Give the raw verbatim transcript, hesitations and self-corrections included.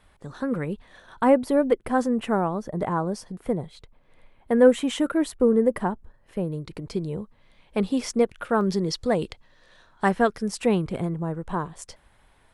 Though hungry, I observed that Cousin Charles and Alice had finished, and though she shook her spoon in the cup, feigning to continue, and he snipped crumbs in his plate, I felt constrained to end my repast.